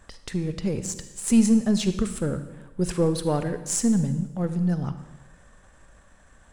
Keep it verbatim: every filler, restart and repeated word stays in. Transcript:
to your taste. Season as you prefer with rose water, cinnamon, or vanilla.